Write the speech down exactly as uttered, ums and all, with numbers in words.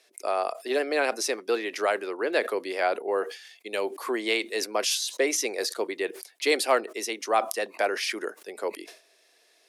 uh, you may not have the same ability to drive to the rim that Kobe had, or you know, create as much spacing as Kobe did. James Harden is a drop dead better shooter than Kobe.